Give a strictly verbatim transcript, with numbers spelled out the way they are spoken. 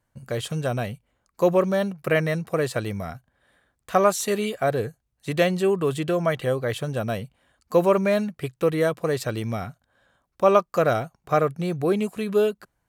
गायसनजानाय government Brennan फरायसालिमा, थालास्सेरी आरो जिदाइनजौ द'जिद' मायथाइयाव गायसनजानाय गभर्नमेन्ट भिक्ट'रिया फरायसालिमा, पलक्कड़आ भारतनि बयनिख्रुइबो